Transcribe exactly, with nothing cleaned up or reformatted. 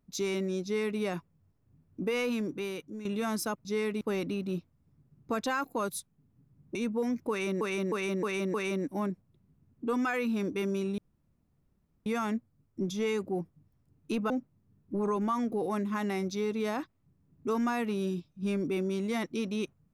je Nigeria be himɓe miliyon sappo e ɗiɗi. Port Harcourt ibonko'en ko'en on ɗo mari himɓe miliyon jego. Iba wuro mango on ha Nigeria ɗo mari himɓe miliyon ɗiɗi